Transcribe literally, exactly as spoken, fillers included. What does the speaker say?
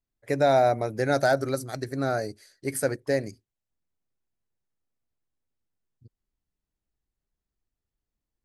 كده مدينا تعادل، لازم حد فينا ي- يكسب التاني.